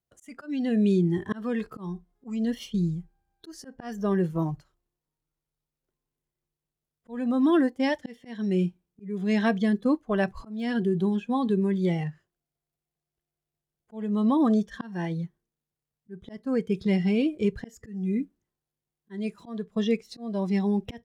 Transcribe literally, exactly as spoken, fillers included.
C'est comme une mine, un volcan ou une fille. Tout se passe dans le ventre. Pour le moment, le théâtre est fermé. Il ouvrira bientôt pour la première de Don Juan de Molière. Pour le moment, on y travaille. Le plateau est éclairé et presque nu. Un écran de projection d'environ quatre